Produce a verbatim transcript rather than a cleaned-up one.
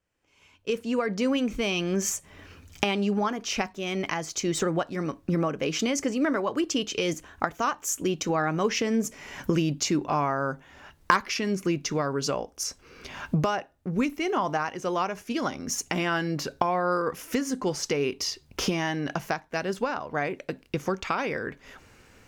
If you are doing things and you want to check in as to sort of what your your motivation is, because you remember what we teach is our thoughts lead to our emotions, lead to our actions, lead to our results. But within all that is a lot of feelings, and our physical state can affect that as well, right? If we're tired,